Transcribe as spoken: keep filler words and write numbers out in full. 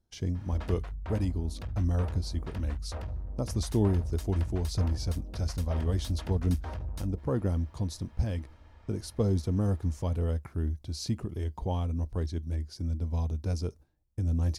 my book, Red Eagles, America's Secret MiGs. That's the story of the forty-fourth seventy-seventh Test and Evaluation Squadron and the program Constant Peg that exposed American fighter aircrew to secretly acquired and operated MiGs in the Nevada desert in the nineteen